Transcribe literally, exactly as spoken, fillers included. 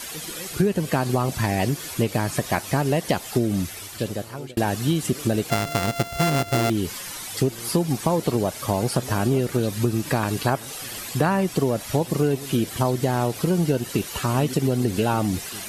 เพื่อทำการวางแผนในการสกัดกั้นและจับกุมจนกระทั่งเวลา ยี่สิบนาฬิกาสามสิบห้านาทีชุดซุ่มเฝ้าตรวจของสถานีเรือบึงกาฬครับได้ตรวจพบเรือกีบเพลายาวเครื่องยนต์ติดท้ายจำนวนหนึ่งลำ